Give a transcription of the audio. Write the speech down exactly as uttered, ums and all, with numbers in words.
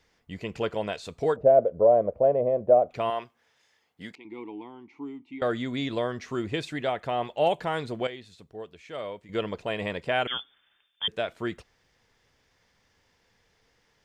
You can click on that support tab at brian mcclanahan dot com. You can go to Learn True, T R U E, learn true history dot com. All kinds of ways to support the show. If you go to McClanahan Academy, get that free.